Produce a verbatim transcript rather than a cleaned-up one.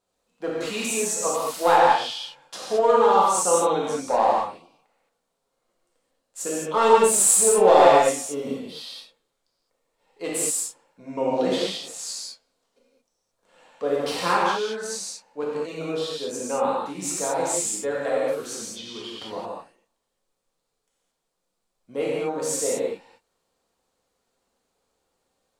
the pieces of flesh torn off someone's body. It's an uncivilized image. It's malicious. But it captures what the English does not. These guys see they're out for some Jewish blood. Make no mistake.